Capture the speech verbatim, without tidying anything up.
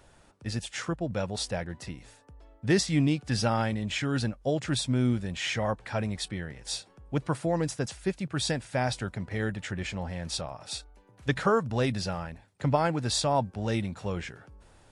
is its triple bevel staggered teeth. This unique design ensures an ultra-smooth and sharp cutting experience, with performance that's fifty percent faster compared to traditional hand saws. The curved blade design, combined with a saw blade enclosure,